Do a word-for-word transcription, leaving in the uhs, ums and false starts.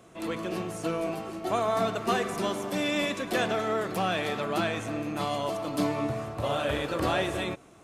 Quick and soon, for the pikes must be together by the rising of the moon, by the rising.